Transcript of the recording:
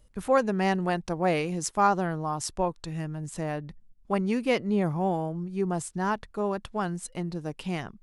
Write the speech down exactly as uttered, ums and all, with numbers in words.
Before the man went away, his father-in-law spoke to him and said, "When you get near home, you must not go at once into the camp.